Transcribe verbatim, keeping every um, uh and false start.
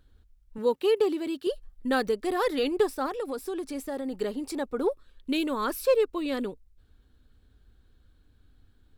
ఒకే డెలివరీకి నా దగ్గర రెండుసార్లు వసూలు చేశారని గ్రహించినప్పుడు నేను ఆశ్చర్యపోయాను.